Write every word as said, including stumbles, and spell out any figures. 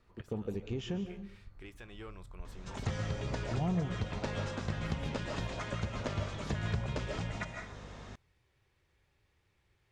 Complication. Cristian y yo nos conocimos. Vamos.